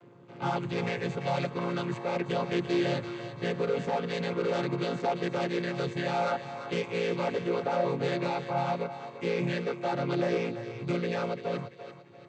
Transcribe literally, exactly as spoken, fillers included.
आप जी मेरे सवाल को नमस्कार क्यों कीती है ते गुरु साहब जी ने गुरु अर्जन साहब पिता जी ने दसिया कि ये वड जोड़ा होगा पाप ये हिंद धर्म लई दुनिया मतलब